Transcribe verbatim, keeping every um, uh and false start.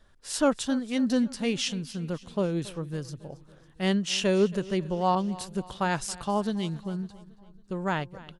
Certain indentations in their clothes were visible, and showed that they belonged to the class called in England the ragged.